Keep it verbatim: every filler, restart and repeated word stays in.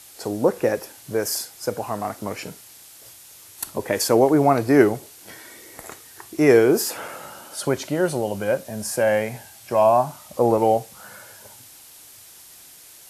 to look at this simple harmonic motion. Okay, so what we want to do is switch gears a little bit and say, draw a little